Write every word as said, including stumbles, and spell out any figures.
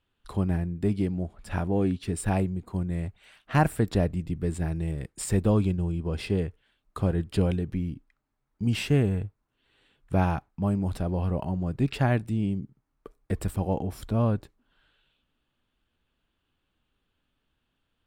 کننده محتوایی که سعی میکنه حرف جدیدی بزنه، صدای نوعی باشه، کار جالبی میشه و ما این محتواها رو آماده کردیم، اتفاقا افتاد.